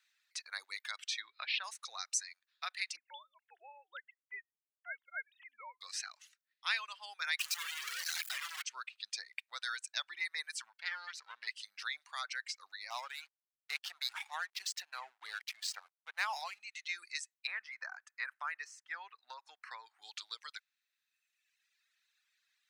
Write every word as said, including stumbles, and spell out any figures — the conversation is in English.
and I wake up to a shelf collapsing, a painting falling off the wall like it, I've, I've seen it all go south. I own a home, and I can tell you, I know how much work it can take. Whether it's everyday maintenance and repairs or making dream projects a reality, it can be hard just to know where to start. But now all you need to do is Angie that and find a skilled local pro who will deliver the